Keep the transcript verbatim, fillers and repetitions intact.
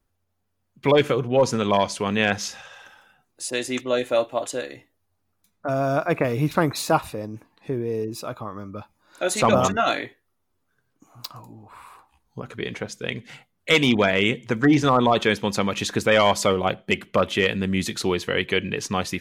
Blofeld was in the last one, yes. So is he Blofeld Part Two? Uh, okay, he's playing Safin, who is I can't remember. Oh, so you got to know. Oh, well, that could be interesting. Anyway, the reason I like James Bond so much is because they are so like big budget, and the music's always very good, and it's nicely